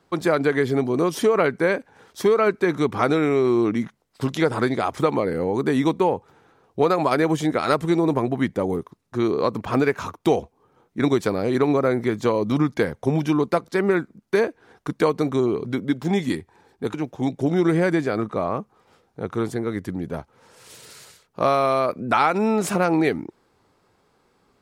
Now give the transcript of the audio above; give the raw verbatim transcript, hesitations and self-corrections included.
번째 앉아 계시는 분은 수혈할 때 수혈할 때 그 바늘이 굵기가 다르니까 아프단 말이에요. 근데 이것도 워낙 많이 해보시니까 안 아프게 놓는 방법이 있다고. 그 어떤 바늘의 각도 이런 거 있잖아요. 이런 거라는 게 저 누를 때 고무줄로 딱 잼밀 때 그때 어떤 그 분위기 좀 공유를 해야 되지 않을까 그런 생각이 듭니다. 아, 난사랑님